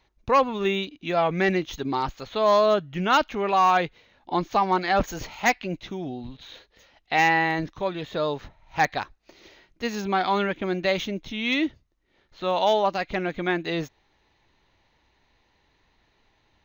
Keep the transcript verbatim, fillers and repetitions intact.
probably you are managed the master. So do not rely on someone else's hacking tools and call yourself hacker. This is my own recommendation to you. So all what I can recommend is